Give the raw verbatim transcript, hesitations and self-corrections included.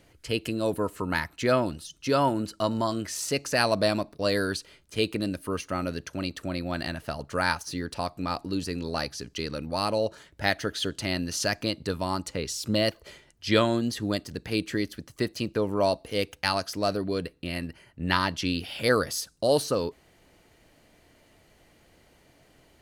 taking over for Mac Jones. Jones among six Alabama players taken in the first round of the twenty twenty-one N F L Draft. So you're talking about losing the likes of Jalen Waddle, Patrick Surtain the second, Devontae Smith, Jones, who went to the Patriots with the fifteenth overall pick, Alex Leatherwood, and Najee Harris. Also,